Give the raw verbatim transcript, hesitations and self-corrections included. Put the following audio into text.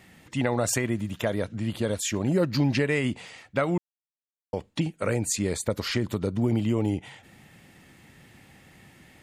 una serie di dichiarazioni. Io aggiungerei da ultimo Renzi è stato scelto da due milioni